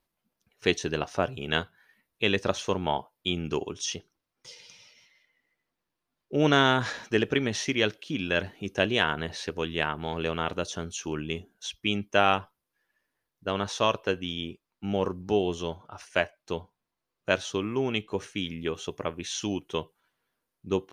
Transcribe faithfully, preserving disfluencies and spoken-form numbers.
fece della farina e le trasformò in dolci. Una delle prime serial killer italiane, se vogliamo, Leonarda Cianciulli, spinta da una sorta di morboso affetto verso l'unico figlio sopravvissuto dopo